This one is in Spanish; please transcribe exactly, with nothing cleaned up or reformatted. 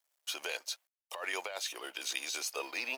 events. Cardiovascular disease is the leading